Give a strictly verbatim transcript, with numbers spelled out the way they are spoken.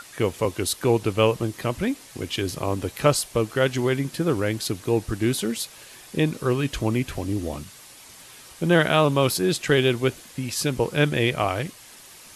GoFocus Gold Development Company, which is on the cusp of graduating to the ranks of gold producers in early twenty twenty-one. Minera Alamos is traded with the symbol M A I